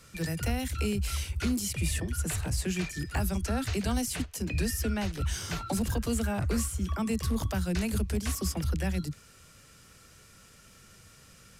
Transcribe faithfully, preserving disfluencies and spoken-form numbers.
de la Terre et une discussion. Ça sera ce jeudi à vingt heures. Et dans la suite de ce mag, on vous proposera aussi un détour par Nègrepelisse au Centre d'art et de